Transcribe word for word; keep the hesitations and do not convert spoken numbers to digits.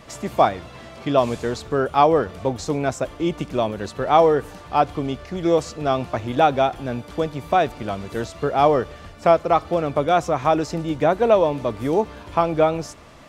sixty-five kilometers per hour. Bagsong nasa eighty kilometers per hour at kumikilos ng pahilaga ng twenty-five kilometers per hour. Sa trakpo ng Pag-asa, halos hindi gagalaw ang bagyo hanggang